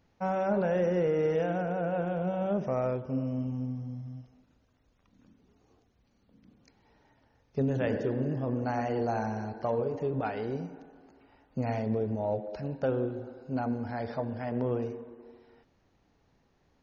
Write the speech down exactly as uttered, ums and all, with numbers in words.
lễ Phật. Kính thưa đại chúng, hôm nay là tối thứ Bảy, ngày mười một tháng tư năm hai không hai không.